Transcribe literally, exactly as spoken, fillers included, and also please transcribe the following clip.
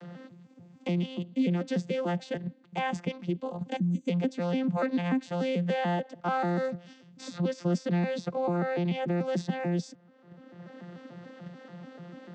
And, you know, just the election, asking people. And we think it's really important, actually, that our Swiss listeners or any other listeners